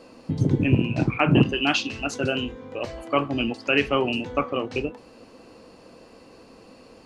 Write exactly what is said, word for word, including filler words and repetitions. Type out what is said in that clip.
من حد انترناشونال مثلا بافكارهم المختلفه والمبتكره وكده.